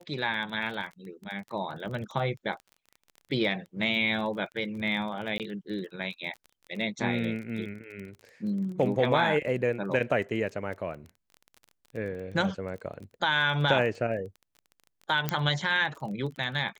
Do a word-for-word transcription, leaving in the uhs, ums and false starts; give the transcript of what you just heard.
กีฬามาหลังหรือมาก่อน แล้วมันค่อยแบบเปลี่ยนแนวแบบเป็นแนวอะไรอื่นๆอะไรเงี้ยไม่แน่ใจเลยผมผมว่าไอเดินเดินต่อยตีอาจจะมาก่อนเอออาจจะมาก่อนตามแบบใช่ใช่ตามธรรมชาติของยุคนั้นอ่ะ